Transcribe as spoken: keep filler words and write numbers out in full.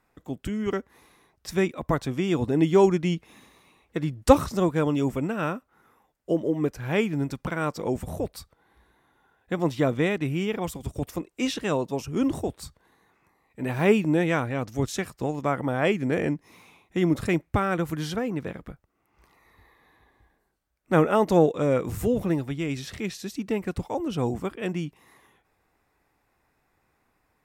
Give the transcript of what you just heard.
culturen, twee aparte werelden. En de Joden die, ja, die dachten er ook helemaal niet over na om, om met heidenen te praten over God. Ja, want Jahweh, de Heer, was toch de God van Israël. Het was hun God. En de heidenen, ja, ja het woord zegt al, dat waren maar heidenen. En ja, je moet geen paarden voor de zwijnen werpen. Nou, een aantal uh, volgelingen van Jezus Christus, die denken er toch anders over. En die